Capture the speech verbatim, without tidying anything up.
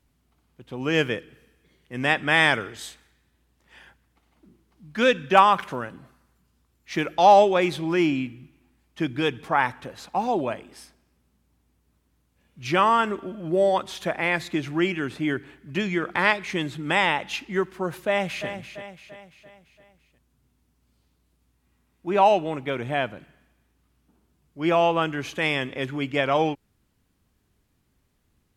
but to live it. And that matters. Good doctrine should always lead to good practice. Always. John wants to ask his readers here, do your actions match your profession? We all want to go to heaven. We all understand as we get older,